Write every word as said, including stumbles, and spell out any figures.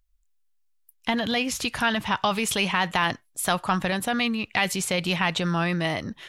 And at least you kind of ha- obviously had that self-confidence. I mean, you, as you said, you had your moment,